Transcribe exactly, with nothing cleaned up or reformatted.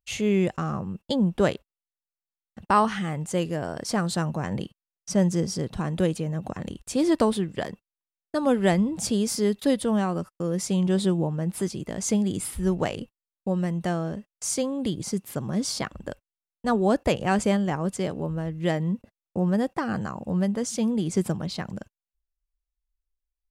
去、嗯、应对，包含这个向上管理，甚至是团队间的管理，其实都是人。那么人其实最重要的核心就是我们自己的心理思维，我们的心理是怎么想的。那我得要先了解我们人，我们的大脑，我们的心理是怎么想的。